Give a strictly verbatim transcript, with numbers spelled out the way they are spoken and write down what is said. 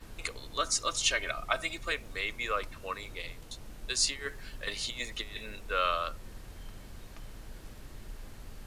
Let's let's check it out. I think he played maybe like twenty games this year, and he's getting the